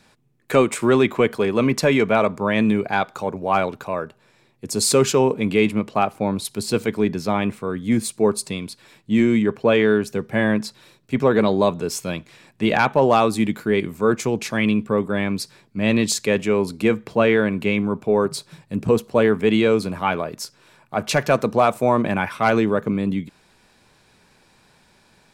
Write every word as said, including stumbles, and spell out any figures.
Coach, really quickly, let me tell you about a brand new app called Wildcard. It's a social engagement platform specifically designed for youth sports teams. You, your players, their parents, people are going to love this thing. The app allows you to create virtual training programs, manage schedules, give player and game reports, and post player videos and highlights. I've checked out the platform and I highly recommend you